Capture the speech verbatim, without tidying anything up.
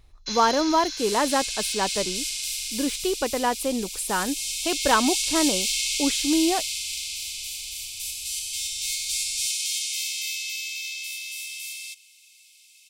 वारंवार केला जात असला तरी, दृष्टिपटलाचे नुकसान हे प्रामुख्याने ऊष्मीय